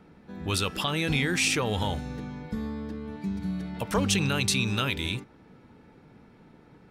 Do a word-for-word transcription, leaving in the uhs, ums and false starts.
was a Pioneer show home. Approaching nineteen ninety,